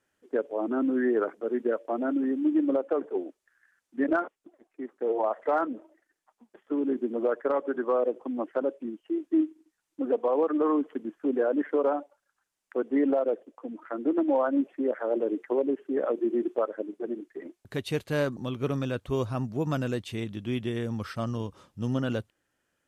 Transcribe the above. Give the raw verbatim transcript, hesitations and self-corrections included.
چې افغانانو یې رهبري د افغانانو یې موږ ملاتړ کوو بنا چې واقعا سولې د مذاکراتو لپاره کوم مسله پیښیږي موږ باور لرو چې د سولې عالي شورا په دې لاره کې کوم خنډونه موانع شي هغه لري کولای شي او د دې لپاره هلې ځلې کوي که چېرته ملګرو ملتونو هم ومنله چې د دوی د مشرانو نومونه له